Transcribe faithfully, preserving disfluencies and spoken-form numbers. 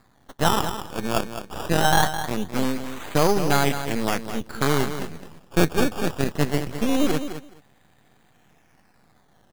God, God can be so nice and like encouraging.